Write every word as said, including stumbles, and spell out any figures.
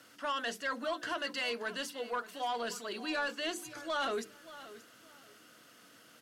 Promise, there will come a day where this will work flawlessly. We are this close.